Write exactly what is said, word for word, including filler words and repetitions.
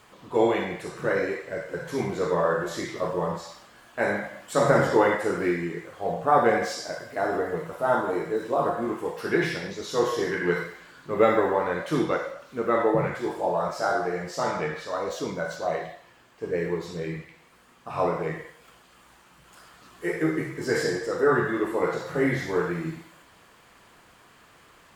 going to pray at the tombs of our deceased loved ones, and sometimes going to the home province, at gathering with the family. There's a lot of beautiful traditions associated with November first and two, but November first and two fall on Saturday and Sunday, so I assume that's why today was made a holiday. It, it, as I say, it's a very beautiful, it's a praiseworthy